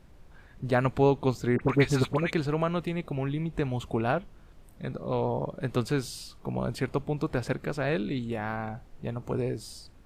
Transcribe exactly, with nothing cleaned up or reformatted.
ya no puedo construir, porque se supone que el ser humano tiene como un límite muscular, en, o, entonces como en cierto punto te acercas a él y ya, ya no puedes